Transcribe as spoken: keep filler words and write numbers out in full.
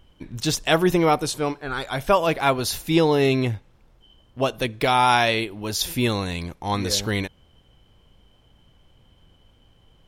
just everything about this film, and I, I felt like I was feeling what the guy was feeling on the yeah. screen.